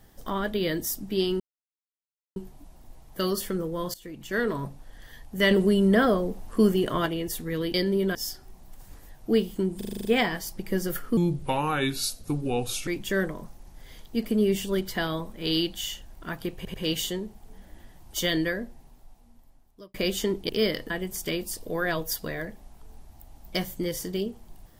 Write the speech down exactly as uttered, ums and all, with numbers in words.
audience being those from the Wall Street Journal, then we know who the audience really in the United States. We can guess because of who, who buys the Wall Street Journal. You can usually tell age, occupation, gender, location in the United States or elsewhere, ethnicity,